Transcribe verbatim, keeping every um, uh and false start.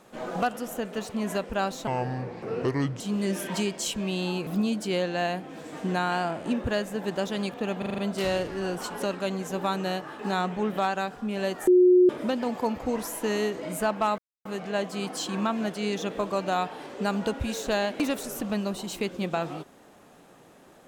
Bardzo serdecznie zapraszam rodziny z dziećmi w niedzielę na imprezy, wydarzenie, które będzie zorganizowane na bulwarach mieleckich. Będą konkursy, zabawy dla dzieci. Mam nadzieję, że pogoda nam dopisze i że wszyscy będą się świetnie bawić.